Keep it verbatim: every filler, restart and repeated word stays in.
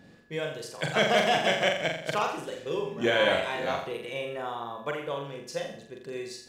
beyond the stock. Stock is like boom, right? Yeah, yeah, I, I yeah. loved it. And uh, but it all made sense because